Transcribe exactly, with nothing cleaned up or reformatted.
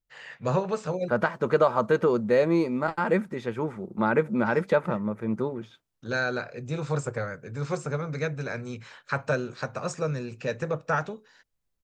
ما هو بص هو فتحته كده وحطيته قدامي، ما عرفتش اشوفه، ما عرفت ما عرفتش افهم، ما فهمتوش. لا لا، اديله فرصه كمان، اديله فرصه كمان بجد، لاني حتى ال... حتى اصلا الكاتبه بتاعته